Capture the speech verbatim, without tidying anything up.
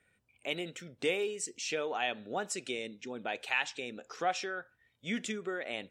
And in today's show, I am once again joined by Cash Game Crusher, YouTuber, and